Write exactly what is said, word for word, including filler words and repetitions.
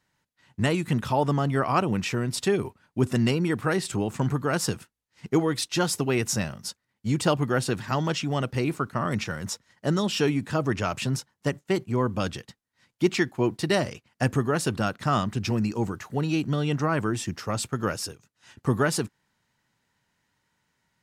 Now you can call them on your auto insurance too with the Name Your Price tool from Progressive. It works just the way it sounds. You tell Progressive how much you want to pay for car insurance, and they'll show you coverage options that fit your budget. Get your quote today at Progressive dot com to join the over twenty-eight million drivers who trust Progressive. Progressive.